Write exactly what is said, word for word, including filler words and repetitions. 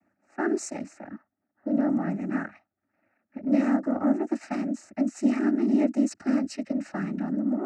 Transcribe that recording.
Some say so, who know more than I. But now go over the fence and see how many of these plants you can find on the moor.